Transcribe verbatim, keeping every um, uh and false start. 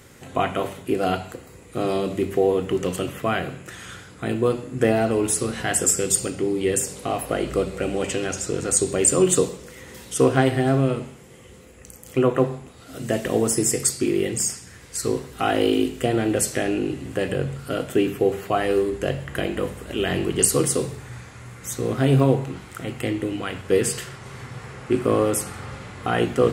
part of Iraq uh, before two thousand five. I worked there also as a search for two years after I got promotion as a supervisor also. So I have a lot of that overseas experience. So I can understand that uh, uh, three, four, five, that kind of languages also. So I hope I can do my best, because I thought